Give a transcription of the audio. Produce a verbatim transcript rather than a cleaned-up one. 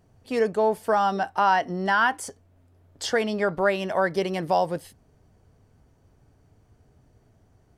You to go from uh, not training your brain or getting involved with